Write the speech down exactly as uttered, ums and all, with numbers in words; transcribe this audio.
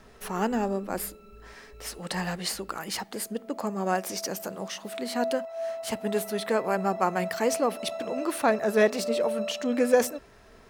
erfahren habe, was das Urteil habe ich sogar, ich habe das mitbekommen, aber als ich das dann auch schriftlich hatte, ich habe mir das durchgehört, einmal war mein Kreislauf, ich bin umgefallen, also hätte ich nicht auf dem Stuhl gesessen.